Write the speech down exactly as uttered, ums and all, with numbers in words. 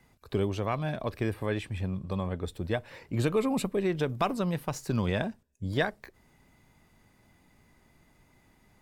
które używamy, od kiedy wprowadziliśmy się do nowego studia. I Grzegorzu, muszę powiedzieć, że bardzo mnie fascynuje, jak